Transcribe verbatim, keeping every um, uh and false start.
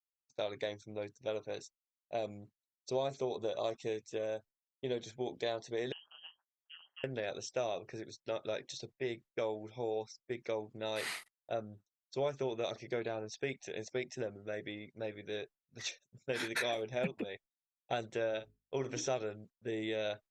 style of game from those developers. Um, so I thought that I could, uh, you know, just walk down to it. It looked friendly at the start because it was not like just a big gold horse, big gold knight. Um, so I thought that I could go down and speak to and speak to them, and maybe maybe the, the maybe the guy would help me. And uh, all of a sudden, the uh,